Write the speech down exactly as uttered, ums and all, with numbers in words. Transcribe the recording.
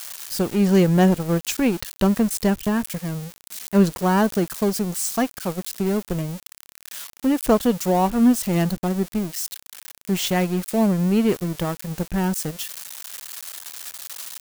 so easily a method of retreat, Duncan stepped after him, and was gladly closing the slight cover to the opening, when he felt a draw from his hand by the beast, whose shaggy form immediately darkened the passage.